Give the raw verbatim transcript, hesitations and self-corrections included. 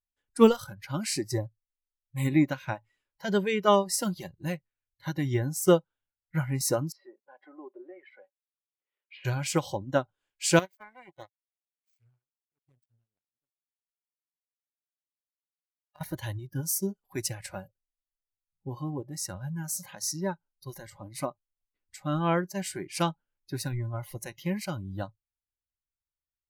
住了很长时间。美丽的海，它的味道像眼泪，它的颜色让人想起那只鹿的泪水，时而是红的，时而是绿的。阿夫坦尼德斯会驾船，我和我的小安娜斯塔西亚坐在船上，船儿在水上，就像云儿浮在天上一样。